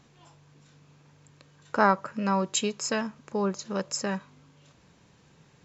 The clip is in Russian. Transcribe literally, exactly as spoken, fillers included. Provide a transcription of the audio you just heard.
как научиться пользоваться